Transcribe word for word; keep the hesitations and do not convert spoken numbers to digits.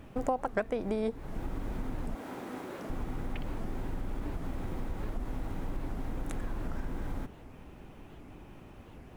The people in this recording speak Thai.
ตัวปกติดี